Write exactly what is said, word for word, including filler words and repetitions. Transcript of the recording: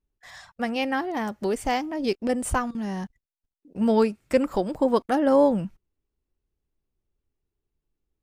Mà nghe nói là buổi sáng đó duyệt binh xong là mùi kinh khủng khu vực đó luôn.